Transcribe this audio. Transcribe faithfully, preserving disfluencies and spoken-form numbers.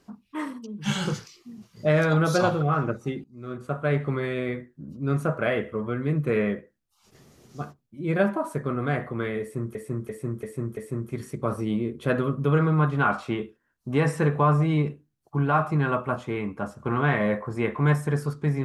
È Non una bella so. domanda, sì, non saprei come, non saprei, probabilmente, ma in realtà secondo me è come sente, sente, sente, sente, sentirsi quasi, cioè dov- dovremmo immaginarci di essere quasi cullati nella placenta, secondo me è così, è come essere sospesi